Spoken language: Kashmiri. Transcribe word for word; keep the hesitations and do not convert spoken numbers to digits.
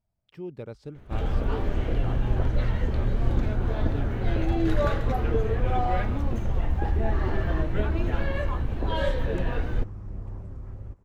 چھُ دراصل فارسی